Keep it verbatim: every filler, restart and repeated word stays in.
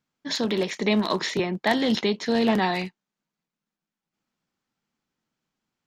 Sobre el extremo occidental del techo de la nave.